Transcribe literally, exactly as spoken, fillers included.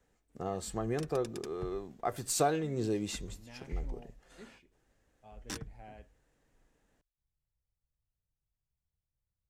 с момента официальной независимости Черногории.